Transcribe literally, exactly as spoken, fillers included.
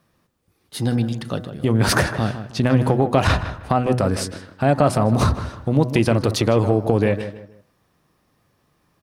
ちなみにって書いてあるよ。読みますか、はい、ちなみにここからファンレターです。早川さん思、思っていたのと違う方向で